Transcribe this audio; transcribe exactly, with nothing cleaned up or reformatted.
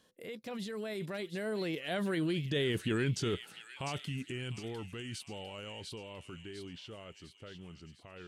It comes your way bright and early every weekday if you're into hockey and or baseball. I also offer daily shots of Penguins and Pirates.